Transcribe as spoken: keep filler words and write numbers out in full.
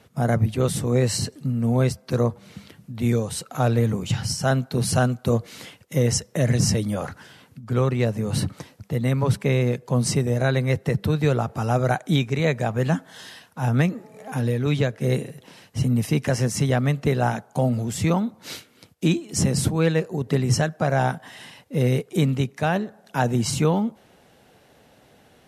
Maravilloso es nuestro Dios. Aleluya. Santo, santo es el Señor. Gloria a Dios. Tenemos que considerar en este estudio la palabra Y, ¿verdad? Amén. Aleluya, que significa sencillamente la conjunción y se suele utilizar para eh, indicar adición